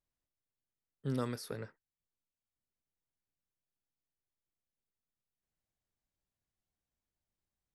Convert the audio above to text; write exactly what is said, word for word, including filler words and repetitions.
No me suena.